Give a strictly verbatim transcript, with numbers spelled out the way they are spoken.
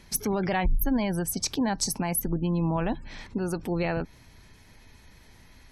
Това граница не е за всички. Над шестнайсет години моля да заповядат.